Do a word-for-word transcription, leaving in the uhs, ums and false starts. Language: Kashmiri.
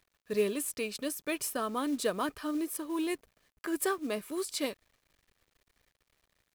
ریلہِ سٹیشنس پیٹھ سامان جمع تھاونٕچ سہولیت کۭژاہ محفوظ چھےٚ؟